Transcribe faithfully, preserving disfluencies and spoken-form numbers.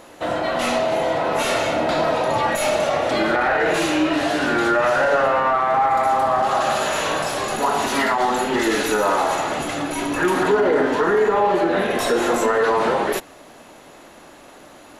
Two players, three dollars a piece, to come right on over.